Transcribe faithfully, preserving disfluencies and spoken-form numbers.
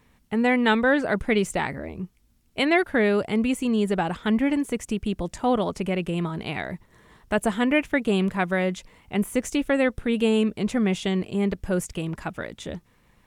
and their numbers are pretty staggering. In their crew, N B C needs about one hundred sixty people total to get a game on air. That's one hundred for game coverage and sixty for their pregame, intermission, and post-game coverage.